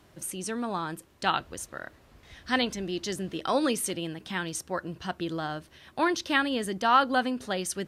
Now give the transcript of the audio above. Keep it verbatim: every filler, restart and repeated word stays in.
of Cesar Millan's Dog Whisperer. Huntington Beach isn't the only city in the county sporting puppy love. Orange County is a dog-loving place with